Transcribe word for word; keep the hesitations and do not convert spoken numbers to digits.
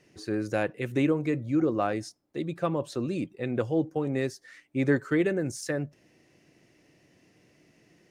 is that if they don't get utilized, they become obsolete. And the whole point is either create an incentive